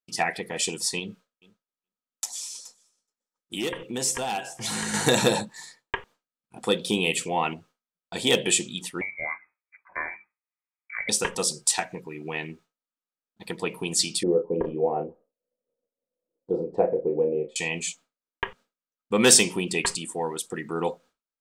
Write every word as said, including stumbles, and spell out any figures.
tactic I should have seen. Yep, missed that. I played king h one. Uh, he had bishop e three. I guess that doesn't technically win. I can play queen c two or queen d one. Doesn't technically win the exchange. But missing queen takes d four was pretty brutal.